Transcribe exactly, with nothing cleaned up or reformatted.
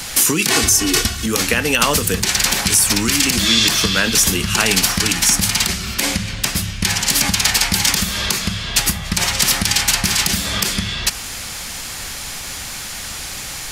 frequency you are getting out of it is really, really tremendously high increased.